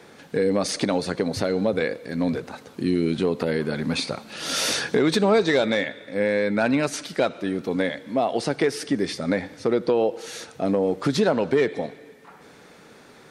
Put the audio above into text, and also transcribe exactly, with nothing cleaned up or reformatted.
えーまあ、好きなお酒も最後まで飲んでたという状態でありました。えー、うちの親父がね、えー、何が好きかっていうとね、まあ、お酒好きでしたね。それとあのクジラのベーコン、